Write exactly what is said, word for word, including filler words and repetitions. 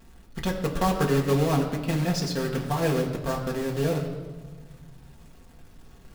protect the property of the one, it became necessary to violate the property of the other.